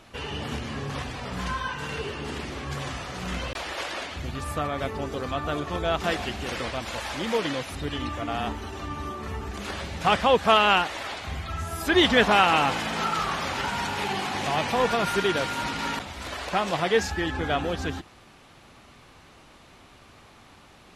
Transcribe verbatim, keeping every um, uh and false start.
藤沢がコントロール、また宇都が入っていっているところ、三森のスクリーンから高岡、スリー決めた。高岡のスリーです。ターンも激しくいくが、もう一度